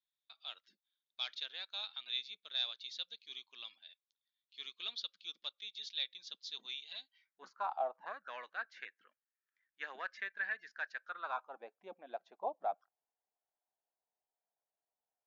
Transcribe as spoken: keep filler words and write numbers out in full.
अर्थ। पाठचर्या का अंग्रेजी पर्यायवाची शब्द क्यूरिकुलम है। क्यूरिकुलम शब्द की उत्पत्ति जिस लैटिन शब्द से हुई है उसका अर्थ है दौड़ का क्षेत्र। यह वह क्षेत्र है जिसका चक्कर लगाकर व्यक्ति अपने लक्ष्य को प्राप्त